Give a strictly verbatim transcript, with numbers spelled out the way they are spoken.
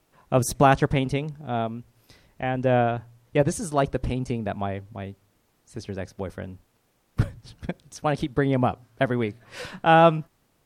of splatter painting. Um, and uh, yeah, this is like the painting that my, my sister's ex-boyfriend, just want to keep bringing him up every week. Um,